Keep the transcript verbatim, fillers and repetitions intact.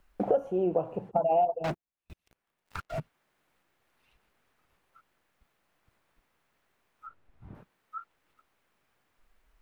Così qualche parere.